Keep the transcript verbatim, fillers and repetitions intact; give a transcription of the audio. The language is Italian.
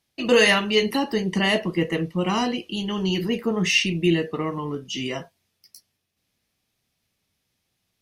Il libro è ambientato in tre epoche temporali in un'irriconoscibile cronologia.